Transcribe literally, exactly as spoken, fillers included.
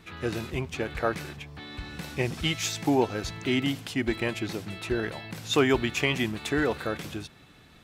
as an inkjet cartridge. And each spool has eighty cubic inches of material. So you'll be changing material cartridges